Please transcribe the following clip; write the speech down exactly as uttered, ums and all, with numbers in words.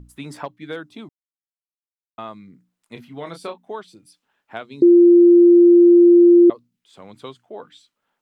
things help you there too. Um, if you want to sell courses, having so-and-so's course,